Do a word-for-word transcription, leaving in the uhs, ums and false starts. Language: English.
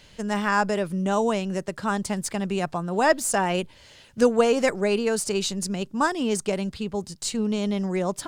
in the habit of knowing that the content's going to be up on the website. The way that radio stations make money is getting people to tune in in real